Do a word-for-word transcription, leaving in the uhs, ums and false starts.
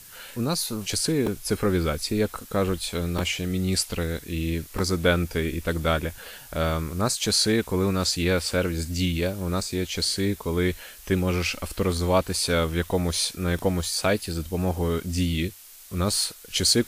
У нас в часи цифровізації, як кажуть наші міністри і президенти і так далі, у нас часи, коли у нас є сервіс Дія, у нас є часи, коли ти можеш авторизуватися в якомусь, на якомусь сайті за допомогою Дії. У нас часи,